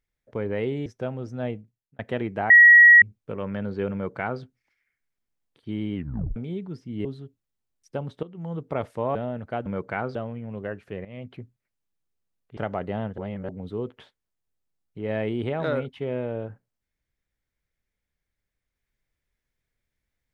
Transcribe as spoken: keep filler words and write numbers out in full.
Pois aí estamos na, naquela idade, pelo menos eu no meu caso, que amigos e eu estamos todo mundo para fora, cada no meu caso, cada um em um lugar diferente, trabalhando, com alguns outros. E aí É, realmente é,